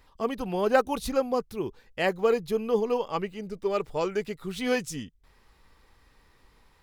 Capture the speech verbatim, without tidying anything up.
আমি তো মজা করছিলাম মাত্র! একবারের জন্য হলেও আমি কিন্তু তোমার ফল দেখে খুশি হয়েছি।